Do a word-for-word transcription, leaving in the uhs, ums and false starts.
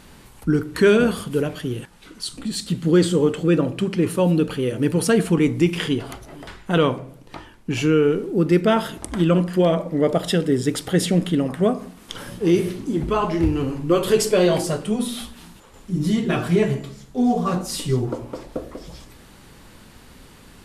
le cœur de la prière, ce qui pourrait se retrouver dans toutes les formes de prière. Mais pour ça, il faut les décrire. Alors, je, au départ, il emploie, on va partir des expressions qu'il emploie, et il part d'une notre expérience à tous. Il dit la prière est oratio.